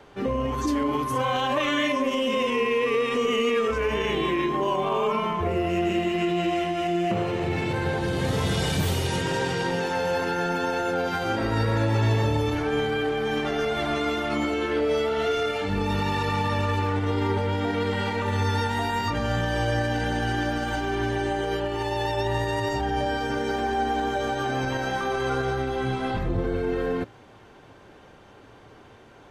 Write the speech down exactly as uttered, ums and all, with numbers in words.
就在你泪光里。